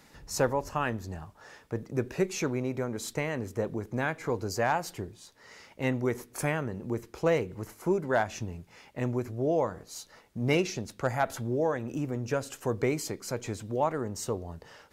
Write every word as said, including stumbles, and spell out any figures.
several times now. But the picture we need to understand is that with natural disasters and with famine, with plague, with food rationing, and with wars, nations perhaps warring even just for basics such as water and so on,